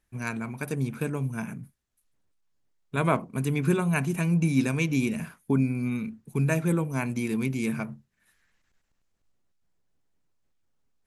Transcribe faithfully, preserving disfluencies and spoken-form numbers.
งานแล้วมันก็จะมีเพื่อนร่วมงานแล้วแบบมันจะมีเพื่อนร่วมงานที่ทั้งดีและไม่ดีเนี่ยคุณคุณได้เพื่อนร่วมงานดีหรือไม่ดีครับ